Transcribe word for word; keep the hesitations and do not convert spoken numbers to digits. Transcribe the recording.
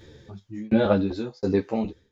d'une heure à deux heures, ça dépend